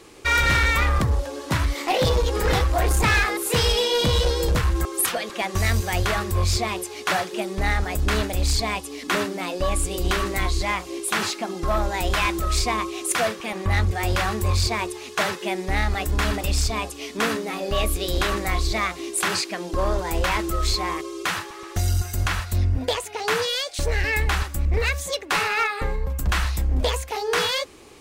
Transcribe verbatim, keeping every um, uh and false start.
Ритмы пульсаций. Сколько нам вдвоем дышать, только нам одним решать. Мы на лезвии ножа, слишком голая душа. Сколько нам вдвоем дышать, только нам одним решать. Мы на лезвии ножа, слишком голая душа. Бесконечно, навсегда.